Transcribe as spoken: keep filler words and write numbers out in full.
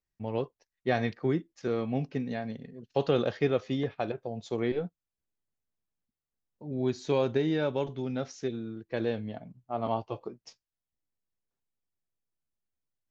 الإمارات. يعني الكويت آه، ممكن يعني الفترة الأخيرة في حالات عنصرية، والسعودية برضو نفس الكلام يعني على ما أعتقد.